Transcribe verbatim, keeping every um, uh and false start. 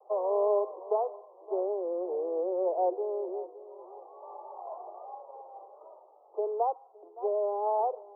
حبك لي في مطبع